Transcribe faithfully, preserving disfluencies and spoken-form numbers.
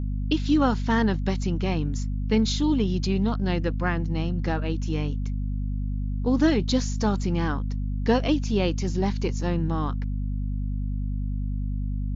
If you are a fan of betting games, then surely you do not know the brand name Go eighty-eight. Although just starting out, Go eighty-eight has left its own mark.